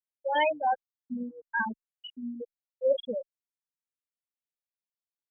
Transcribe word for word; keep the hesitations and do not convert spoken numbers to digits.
Why not me as she wishes?